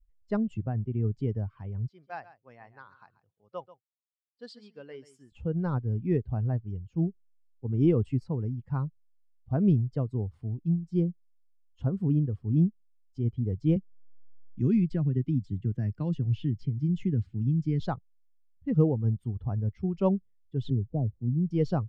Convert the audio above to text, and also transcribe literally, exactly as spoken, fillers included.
将举办第六届的海洋敬拜为爱呐喊的活动。这是一个类似春吶的乐团 live 演出，我们也有去凑了一咖，团名叫做福音街，传福音的福音，阶梯的阶。由于教会的地址就在高雄市前金区的福音街上，配合我们组团的初衷，就是在福音街上